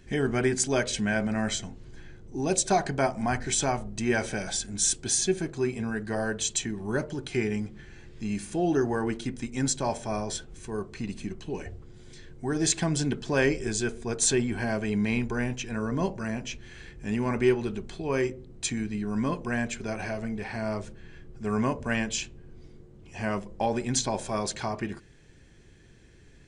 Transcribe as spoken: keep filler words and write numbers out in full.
Hey everybody, it's Lex from Admin Arsenal. Let's talk about Microsoft D F S, and specifically in regards to replicating the folder where we keep the install files for P D Q Deploy. Where this comes into play is if, let's say, you have a main branch and a remote branch, and you want to be able to deploy to the remote branch without having to have the remote branch have all the install files copied.